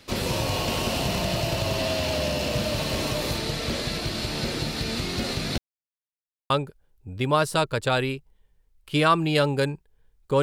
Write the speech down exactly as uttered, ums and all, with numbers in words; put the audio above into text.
Dimasa Kachari, Khiamniungan,